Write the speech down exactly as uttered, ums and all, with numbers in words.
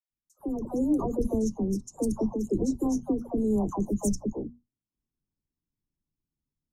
We are claiming obligations to host the international premiere at the festival.